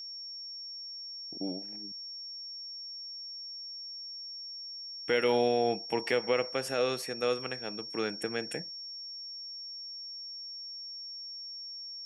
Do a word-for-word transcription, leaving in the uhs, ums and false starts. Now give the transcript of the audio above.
Uh, pero, ¿por qué habrá pasado si andabas manejando prudentemente?